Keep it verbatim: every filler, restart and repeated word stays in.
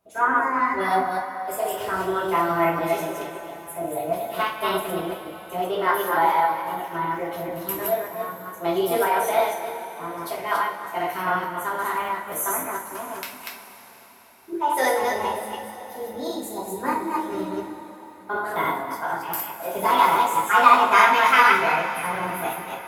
Well, especially counting down our relationship. So we like tap dancing, doing big mouth smile. I think my group can handle it. So my YouTube, like I said, um, check it out. It's gonna come sometime this summer. Okay, so it's good thing. He needs his money. Oh, that. Okay. Because I got access. I got it. That's my calendar. I don't want to say.